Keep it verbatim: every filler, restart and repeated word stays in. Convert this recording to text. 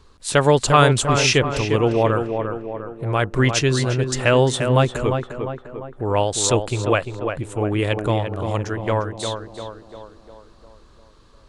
Several times we shipped a little water, and my breeches and the tails of my cook were all soaking wet before we had gone a hundred yards.